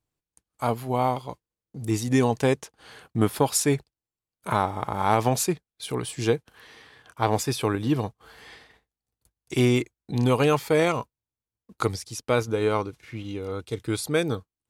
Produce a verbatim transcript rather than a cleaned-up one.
avoir des idées en tête, me forcer à, à avancer sur le sujet, à avancer sur le livre, et ne rien faire, comme ce qui se passe d'ailleurs depuis euh, quelques semaines,